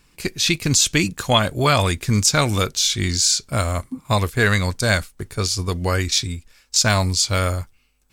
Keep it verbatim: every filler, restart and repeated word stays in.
she can speak quite well. You can tell that she's uh, hard of hearing or deaf because of the way she sounds her